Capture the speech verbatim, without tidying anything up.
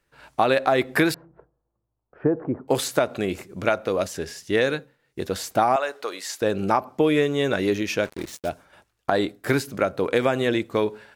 ale aj krst všetkých ostatných bratov a sestier, je to stále to isté napojenie na Ježiša Krista. Aj krst bratov evanjelikov